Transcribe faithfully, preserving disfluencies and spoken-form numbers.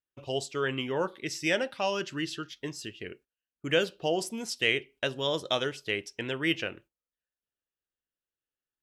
pollster in New York is Siena College Research Institute, who does polls in the state as well as other states in the region.